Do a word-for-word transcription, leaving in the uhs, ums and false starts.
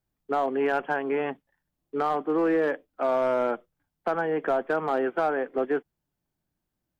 နောက်နေရာထိုင်ခင်းနောက်သူတို့ရဲ့အာစာနာရေးကာကျမ်းမာရေးစတဲ့ logistics